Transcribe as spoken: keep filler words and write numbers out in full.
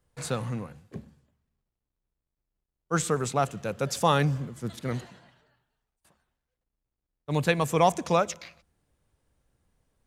So anyway, first service laughed at that. That's fine. If it's gonna, I'm gonna take my foot off the clutch.